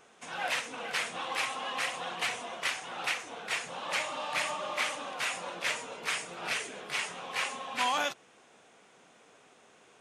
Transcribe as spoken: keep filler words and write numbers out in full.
ماه